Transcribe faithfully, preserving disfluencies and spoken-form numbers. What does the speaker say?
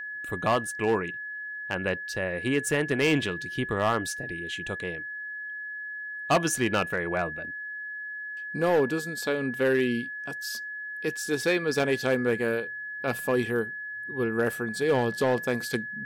for God's glory, and that uh, he had sent an angel to keep her arm steady as she took aim. Obviously not very well, then. No, it doesn't sound very... It's, it's the same as any time like a, a fighter will reference, oh, it's all thanks to